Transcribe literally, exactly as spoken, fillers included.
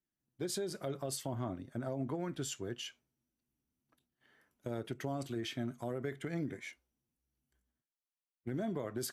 This is Al-Asfahani, and I'm going to switch uh, to translation Arabic to English. Remember, this